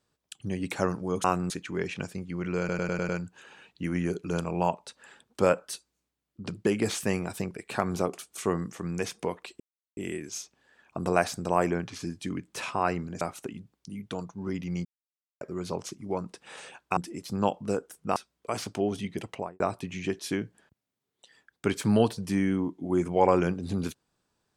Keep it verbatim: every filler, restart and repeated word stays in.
you know, your current work and situation, I think you would learn, you would learn a lot. But the biggest thing I think that comes out from, from this book is, and the lesson that I learned, is to do with time and stuff that you, you don't really need to get the results that you want. And it's not that, that I suppose you could apply that to jiu-jitsu, but it's more to do with what I learned in terms of